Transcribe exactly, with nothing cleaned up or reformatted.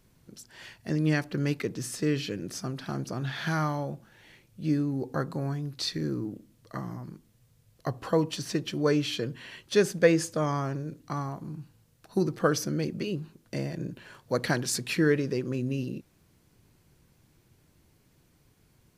And then you have to make a decision sometimes on how you are going to um, approach a situation just based on um, who the person may be and what kind of security they may need.